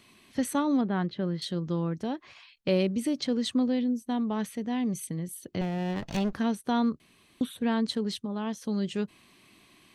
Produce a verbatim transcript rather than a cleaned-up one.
Nefes almadan çalışıldı orada. Eee, bize çalışmalarınızdan bahseder misiniz? Eee, enkazdan bu süren çalışmalar sonucu